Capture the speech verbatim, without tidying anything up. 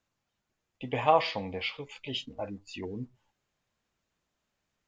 Die Beherrschung der schriftlichen Addition